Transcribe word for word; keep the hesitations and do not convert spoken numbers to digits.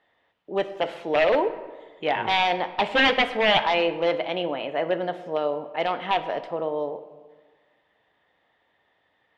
with the flow. Yeah. And I feel like that's where I live anyways. I live in the flow. I don't have a total